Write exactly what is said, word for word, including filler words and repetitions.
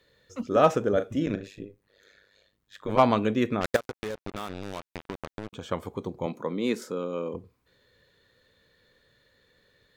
lasă de la tine și, și cumva m-am gândit, na, chiar că un an nu a trecut atunci și am făcut un compromis,